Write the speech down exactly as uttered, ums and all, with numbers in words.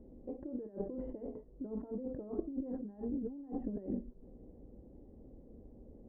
Photo de la pochette dans un décor hivernal non naturel.